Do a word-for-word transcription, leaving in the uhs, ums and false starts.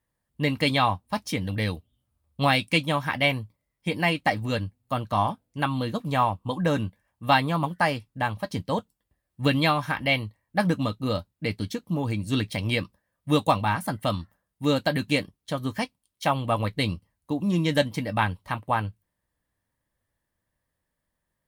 nên cây nho phát triển đồng đều. Ngoài cây nho Hạ Đen, hiện nay tại vườn còn có năm mươi gốc nho mẫu đơn và nho móng tay đang phát triển tốt. Vườn nho Hạ Đen đang được mở cửa để tổ chức mô hình du lịch trải nghiệm, vừa quảng bá sản phẩm, vừa tạo điều kiện cho du khách trong và ngoài tỉnh cũng như nhân dân trên địa bàn tham quan.